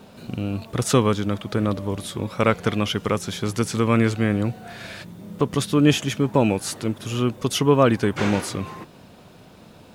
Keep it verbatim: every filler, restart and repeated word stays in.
pracować jednak tutaj na dworcu. Charakter naszej pracy się zdecydowanie zmienił. Po prostu nieśliśmy pomoc tym, którzy potrzebowali tej pomocy.